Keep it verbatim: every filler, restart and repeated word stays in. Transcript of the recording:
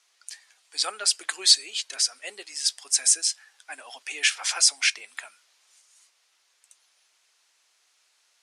Besonders begrüße ich, dass am Ende dieses Prozesses eine europäische Verfassung stehen kann.